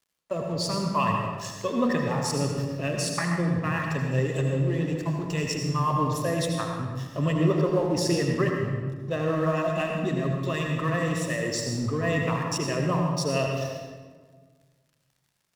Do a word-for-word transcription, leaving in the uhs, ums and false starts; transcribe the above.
purple sandpiper. But look at that sort of uh, spangled back and the, and the really complicated marbled face pattern. And when you look at what we see in Britain, they're, uh, uh, you know, plain grey face and grey back, you know, not... Uh,